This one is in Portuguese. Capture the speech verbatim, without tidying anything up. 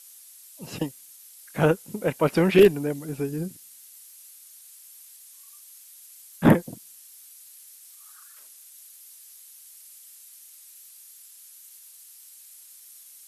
Assim, o cara é, pode ser um gênio, né? Mas aí.